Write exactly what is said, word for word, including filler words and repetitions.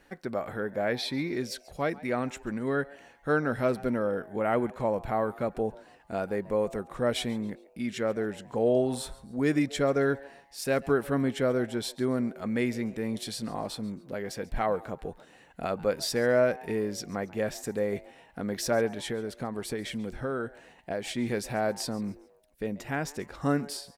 Fact about her, guys. She is quite the entrepreneur. Her and her husband are what I would call a power couple. Uh, they both are crushing each other's goals with each other, separate from each other, just doing amazing things. Just an awesome, like I said, power couple. Uh, but Sarah is my guest today. I'm excited to share this conversation with her as she has had some fantastic hunts,